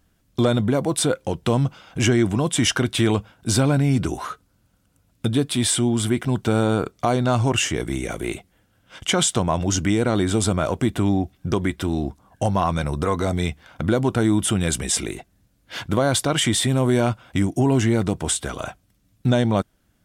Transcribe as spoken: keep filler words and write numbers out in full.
Len bľaboce o tom, že ju v noci škrtil zelený duch. Deti sú zvyknuté aj na horšie výjavy. Často mamu zbierali zo zeme opitú, dobitú, omámenú drogami, bľabotajúcu nezmysly. Dvaja starší synovia ju uložia do postele. Najmladší